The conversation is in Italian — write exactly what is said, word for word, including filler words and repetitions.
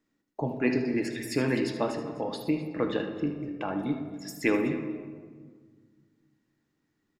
Completo di descrizione degli spazi proposti, progetti, dettagli, sezioni.